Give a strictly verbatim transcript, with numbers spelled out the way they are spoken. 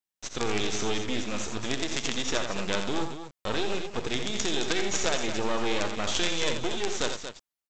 строили свой бизнес в две тысячи десятом году, рынок, потребители, да и сами деловые отношения были совсем